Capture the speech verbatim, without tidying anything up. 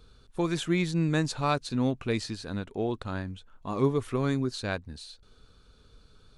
For this reason, men's hearts in all places and at all times are overflowing with sadness.